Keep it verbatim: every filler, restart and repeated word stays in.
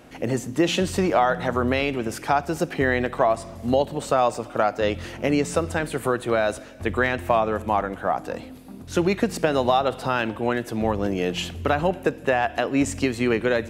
And his additions to the art have remained, with his katas appearing across multiple styles of karate, and he is sometimes referred to as the grandfather of modern karate. So we could spend a lot of time going into more lineage, but I hope that that at least gives you a good idea